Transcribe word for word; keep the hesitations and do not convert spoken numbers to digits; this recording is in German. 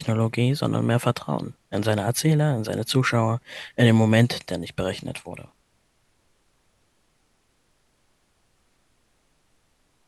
Technologie, sondern mehr Vertrauen in seine Erzähler, in seine Zuschauer, in den Moment, der nicht berechnet wurde.